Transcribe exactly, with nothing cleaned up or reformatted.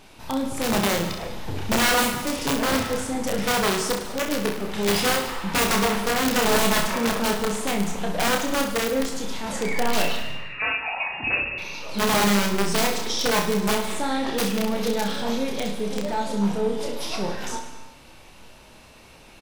On Sunday, nearly fifty-one percent of voters supported the proposal that would reform the law that twenty-five percent of eligible voters to cast a ballot. Preliminary results show the left side with more than one hundred fifty thousand votes short.